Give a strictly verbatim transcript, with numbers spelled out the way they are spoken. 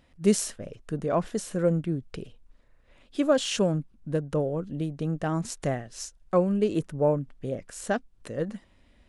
this way to the officer on duty. He was shown the door leading downstairs, only it won't be accepted.